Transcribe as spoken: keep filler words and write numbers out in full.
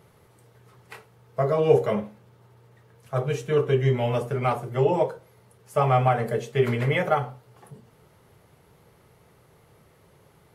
По головкам одна четвертая дюйма у нас тринадцать головок. Самая маленькая четыре миллиметра.